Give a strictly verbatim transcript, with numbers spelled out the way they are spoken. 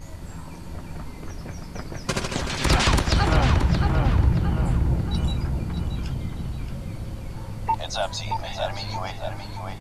Heads up, team. Enemy U A V. Enemy U A V.